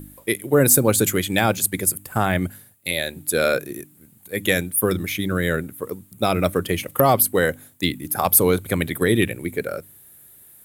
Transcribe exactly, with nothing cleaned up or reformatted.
it, we're in a similar situation now just because of time and, uh, it, again, for the machinery or for not enough rotation of crops where the, the topsoil is becoming degraded and we could uh,